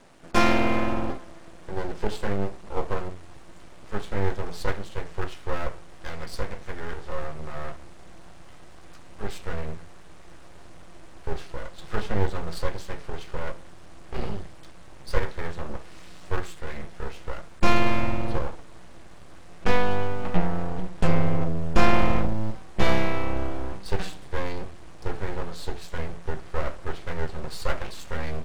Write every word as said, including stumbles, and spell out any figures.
And then the first string open, first finger is on the second string, first fret, and the second finger is on uh, first string, first fret. So first finger is on the second string, first fret. Second finger is on the first string, first fret. So. Sixth string, third finger is on the sixth string, third fret. First finger is on the second string,